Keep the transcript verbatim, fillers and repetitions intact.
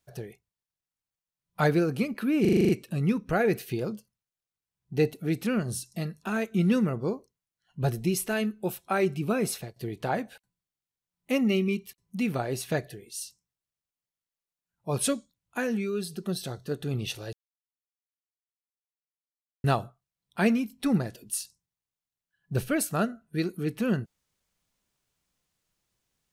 I will again create a new private field that returns an IEnumerable, but this time of iDeviceFactory type, and name it DeviceFactories. Also, I'll use the constructor to initialize. Now, I need two methods. The first one will return